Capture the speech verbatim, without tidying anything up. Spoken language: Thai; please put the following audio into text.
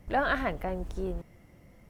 เรื่องอาหารการกิน